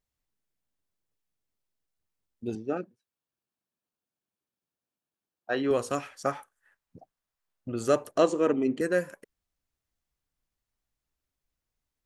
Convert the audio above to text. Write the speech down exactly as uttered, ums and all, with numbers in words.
بالظبط. ايوه صح صح. بالظبط، اصغر من كده.